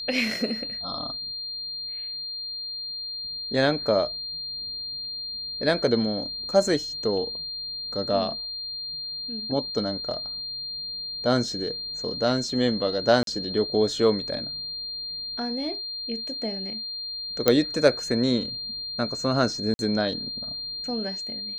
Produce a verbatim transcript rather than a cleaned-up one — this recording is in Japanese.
あーいや、なんか、えなんかでも、和樹とかうん。が、うん。もっとなんか、男子で、そう、男子メンバーが男子で旅行しようみたいな、あ、ね。言ってたよね。とか言ってたくせに、なんかその話全然ないんだな。損出したよね。